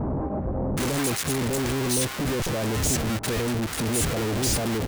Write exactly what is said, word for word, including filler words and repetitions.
Mesdames, Messieurs, bonjour, merci d'être à l'écoute du forum du studio Kalangu par le